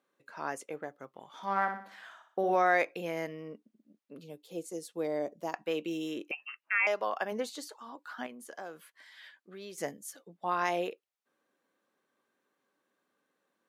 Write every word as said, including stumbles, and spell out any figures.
cause irreparable harm, or in, you know, cases where that baby is viable. I mean, there's just all kinds of reasons why